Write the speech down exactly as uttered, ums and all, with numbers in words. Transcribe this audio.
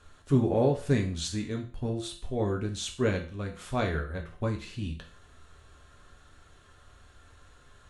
Through all things the impulse poured and spread like fire at white heat.